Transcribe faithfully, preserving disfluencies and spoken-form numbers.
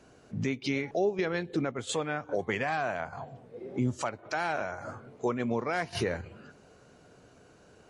de que obviamente una persona operada, infartada, con hemorragia,